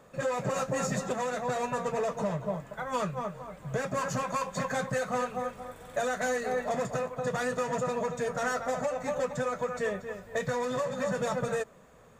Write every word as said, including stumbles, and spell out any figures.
অপরাধী সৃষ্টি হওয়ার একটা অন্যতম লক্ষণ। কারণ ব্যাপক সংখ্যক শিক্ষার্থী এখন এলাকায় অবস্থান করছে, বাড়িতে অবস্থান করছে, তারা কখন কি করছে না করছে এটা অভিভাবক হিসেবে আপনাদের